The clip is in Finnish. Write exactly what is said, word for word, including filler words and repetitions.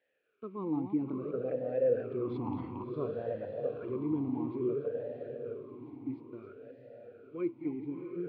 Tavallaan kieltämättä varmaan edelläkin osaa, osaa valmentaa. Ja nimenomaan sillä, että pistää, vaikkei se